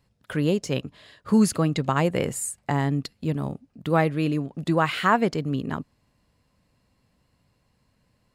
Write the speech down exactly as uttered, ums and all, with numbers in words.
creating, who's going to buy this? And, you know, do I really, do I have it in me now?